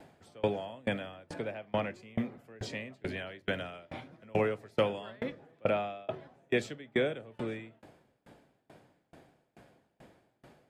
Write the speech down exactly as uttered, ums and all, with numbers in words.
for so long, and uh, it's good to have him on our team for a change because, you know, he's been uh, an Oriole for so long. Right. But, uh, yeah, it should be good. Hopefully